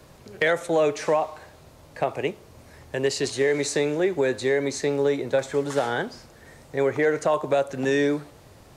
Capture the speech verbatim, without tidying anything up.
Airflow Truck Company. And this is Jeremy Singley with Jeremy Singley Industrial Designs. And we're here to talk about the new